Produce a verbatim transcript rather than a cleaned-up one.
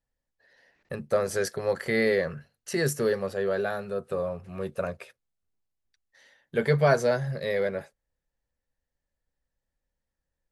Entonces, como que sí, estuvimos ahí bailando, todo muy tranqui. Lo que pasa, eh, bueno,